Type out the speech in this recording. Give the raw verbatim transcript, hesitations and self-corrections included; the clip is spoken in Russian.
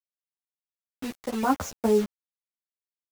Мистер Макс Пэй.